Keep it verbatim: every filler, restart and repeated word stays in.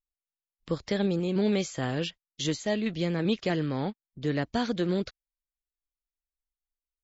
Pour terminer mon message, je salue bien amicalement, de la part de mon